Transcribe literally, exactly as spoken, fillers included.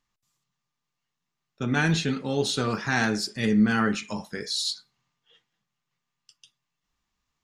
The mansion also has a marriage office.